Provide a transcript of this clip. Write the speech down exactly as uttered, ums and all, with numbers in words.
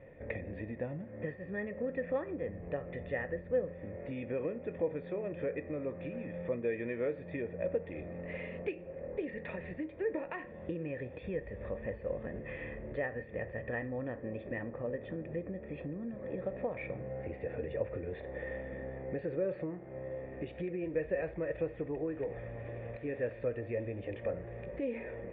Kennen Sie die Dame? Das ist meine gute Freundin, Doktor Jabez Wilson. Die berühmte Professorin für Ethnologie von der University of Aberdeen. Die, diese Teufel sind überall. Emeritierte Professorin. Jabez lehrt seit drei Monaten nicht mehr am College und widmet sich nur noch ihrer Forschung. Sie ist ja völlig aufgelöst. Misses Wilson, ich gebe Ihnen besser erstmal etwas zur Beruhigung. Ihr Test sollte Sie ein wenig entspannen. Die